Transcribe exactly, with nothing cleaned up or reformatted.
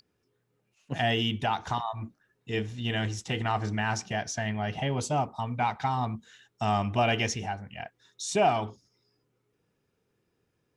a dot com if, you know, he's taken off his mask yet, saying like, hey, what's up? I'm .com. Um, but I guess he hasn't yet. So